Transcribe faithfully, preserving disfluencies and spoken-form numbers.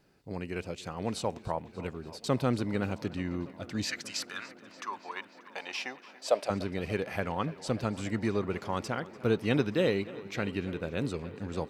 I want to get a touchdown. I want to solve the problem, whatever it is. Sometimes I'm going to have to do a three sixty spin to avoid an issue. Sometimes I'm going to hit it head on. Sometimes there's going to be a little bit of contact. But at the end of the day, I'm trying to get into that end zone and resolve